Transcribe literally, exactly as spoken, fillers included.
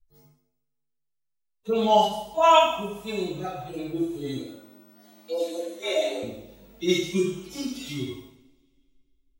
The most powerful thing that can do for you is to teach you